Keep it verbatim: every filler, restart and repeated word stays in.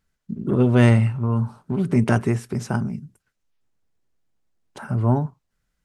Vou, é, vou, vou tentar ter esse pensamento, tá bom?